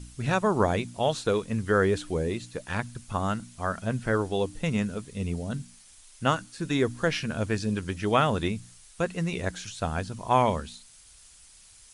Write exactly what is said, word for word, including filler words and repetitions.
We have a right also in various ways to act upon our unfavorable opinion of anyone, not to the oppression of his individuality, but in the exercise of ours.